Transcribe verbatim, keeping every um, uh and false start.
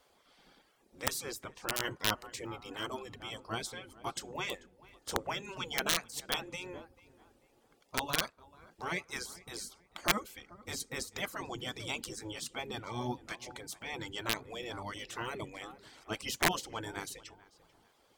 This is the prime opportunity not only to be aggressive, but to win. To win when you're not spending a lot, right, is is perfect. It's, it's different when you're the Yankees and you're spending all that you can spend and you're not winning, or you're trying to win like you're supposed to win in that situation.